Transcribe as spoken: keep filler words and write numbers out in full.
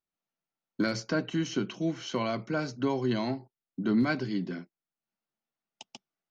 La statue se trouve sur la place d'Orient de Madrid.